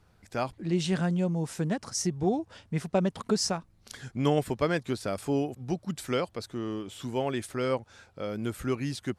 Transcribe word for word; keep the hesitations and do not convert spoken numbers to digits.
hectares. Les géraniums aux fenêtres, c'est beau, mais il ne faut pas mettre que ça. Non, il ne faut pas mettre que ça. Il faut beaucoup de fleurs parce que souvent les fleurs euh, ne fleurissent que